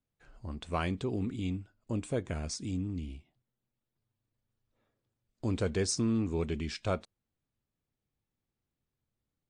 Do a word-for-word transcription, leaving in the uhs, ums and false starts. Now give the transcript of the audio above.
und weinte um ihn und vergaß ihn nie. Unterdessen wurde die Stadt